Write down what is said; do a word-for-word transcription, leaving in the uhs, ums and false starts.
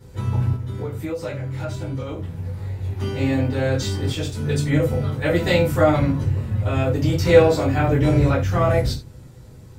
what feels like a custom boat, and uh, it's, it's just, it's beautiful. Everything from uh, the details on how they're doing the electronics,